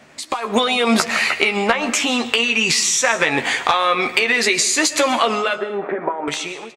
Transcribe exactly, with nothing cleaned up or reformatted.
By Williams in nineteen eighty-seven. Um, it is a System eleven pinball machine.